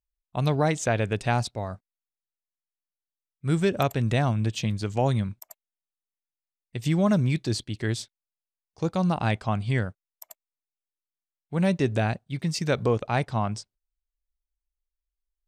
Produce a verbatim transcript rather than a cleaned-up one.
on the right side of the taskbar. Move it up and down to change the volume. If you want to mute the speakers, click on the icon here. When I did that, you can see that both icons